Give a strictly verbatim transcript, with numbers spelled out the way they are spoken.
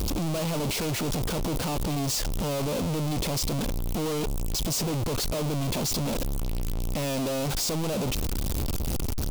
you might have a church with a couple copies of the New Testament, or specific books of the New Testament, and uh, someone at the